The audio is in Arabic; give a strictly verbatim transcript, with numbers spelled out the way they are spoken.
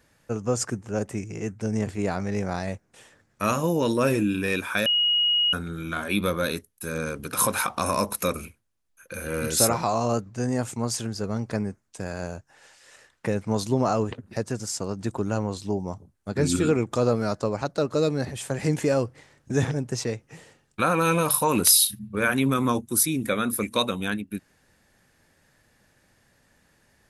الباسكت دلوقتي ايه الدنيا فيه عامل ايه معاه؟ اه والله ال- الحياة، اللعيبة بقت آه، بتاخد حقها اكتر. آه، بصراحة سواء اه الدنيا في مصر من زمان كانت آه كانت مظلومة قوي. حتة الصالات دي كلها مظلومة، ما كانش في غير القدم يعتبر، حتى القدم مش فالحين فيه قوي زي ما انت شايف. لا لا لا خالص، يعني ما موقوسين كمان في القدم يعني بت-